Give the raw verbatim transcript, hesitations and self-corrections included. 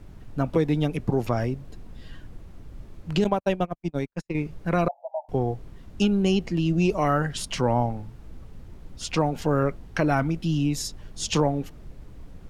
ng pwede niyang i-provide. Ginawa tayong mga Pinoy kasi nararamdaman ko, innately we are strong. Strong for calamities, strong